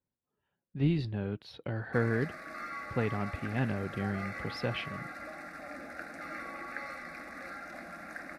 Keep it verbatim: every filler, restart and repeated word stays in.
These notes are heard played on piano during procession.